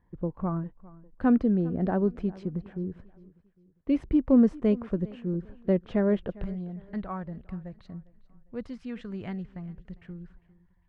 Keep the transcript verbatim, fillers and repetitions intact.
People cry, "Come to me, and I will teach you the truth." These people mistake for the truth their cherished opinion and ardent conviction, which is usually anything but the truth.